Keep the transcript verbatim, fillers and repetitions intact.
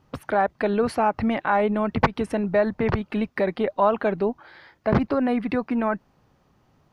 subscribe कर लो, साथ में आए नोटिफिकेशन बेल पे भी क्लिक करके ऑल कर दो, तभी तो नई वीडियो की नोट